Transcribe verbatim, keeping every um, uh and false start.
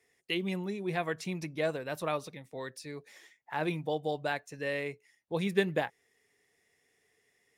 Damian Lee, we have our team together. That's what I was looking forward to. Having Bol Bol back today. Well, he's been back.